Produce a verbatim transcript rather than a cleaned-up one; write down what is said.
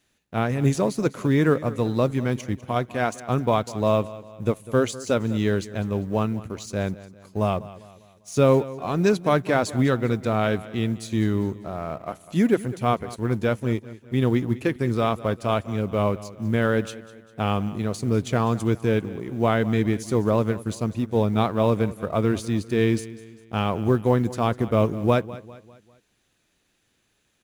Uh, and he's also the creator of the Lovumentary podcast, Unbox Love, The First Seven Years, and the one percent Club. So on this podcast, we are going to dive into uh, a few different topics. We're going to definitely, you know, we, we kick things off by talking about marriage, um, you know, some of the challenge with it, why maybe it's still relevant for some people and not relevant for others these days. Uh, we're going to talk about what